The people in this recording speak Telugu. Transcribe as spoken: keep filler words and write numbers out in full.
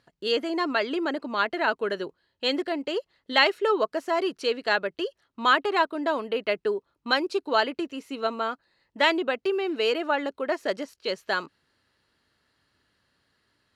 ఏదైనా మళ్ళీ మనకు మాట రాకూడదు, ఎందుకంటే లైఫ్లో ఒక్కసారి ఇచ్చేవి కాబట్టి మాట రాకుండా ఉండేటట్టు మంచి క్వాలిటీ తీసి ఇవ్వమ్మా, దాన్ని బట్టి మేం వేరే వాళ్ళక్కూడా సజెస్ట్ చేస్తాం.